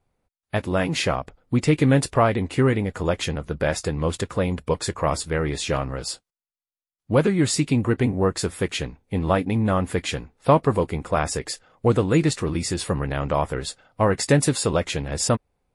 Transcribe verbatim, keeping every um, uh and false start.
At Lang Shop, we take immense pride in curating a collection of the best and most acclaimed books across various genres. Whether you're seeking gripping works of fiction, enlightening non-fiction, thought-provoking classics, or the latest releases from renowned authors, our extensive selection has some